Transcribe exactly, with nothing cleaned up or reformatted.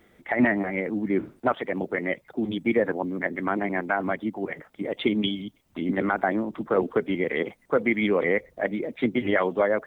ထိုင်းနိုင်ငံရဲ့ဥပဒေနောက်ဆက်တဲ့မဟုတ်ပဲနဲ့အကူအညီပေးတဲ့သဘောမျိုးနဲ့မြန်မာနိုင်ငံသားမှကြီးကိုယ်ဒီအချိန်မီဒီမြန်မာတိုင်းုံအထူးဖွဲ့ကိုဖွဲ့ပေးခဲ့တယ်ဖွဲ့ပေးပြီးတော့လည်းဒီအချင်းပြည်နယ်ကိုတွားရောက်